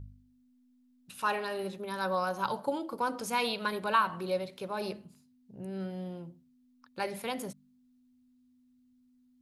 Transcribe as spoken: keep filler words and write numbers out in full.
fare una determinata cosa o comunque quanto sei manipolabile, perché poi mm, la differenza è